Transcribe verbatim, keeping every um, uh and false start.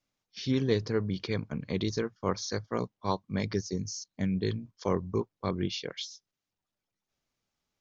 He later became an editor for several pulp magazines and then for book publishers.